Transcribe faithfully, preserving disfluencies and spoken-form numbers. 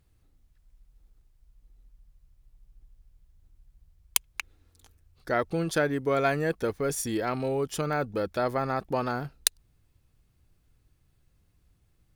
Gakuntsaɖibɔla nye teƒe si amewo tsɔna gbeta vana kpɔna.